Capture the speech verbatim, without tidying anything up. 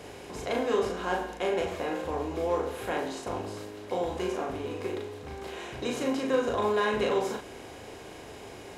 And we also have M F M for more French songs. All these are really good. Listen to those online. They also